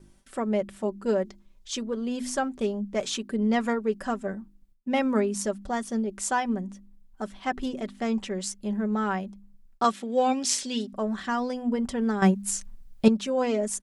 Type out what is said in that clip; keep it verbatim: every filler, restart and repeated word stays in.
from it for good, she would leave something that she could never recover, memories of pleasant excitement, of happy adventures in her mind, of warm sleep on howling winter nights, and joyous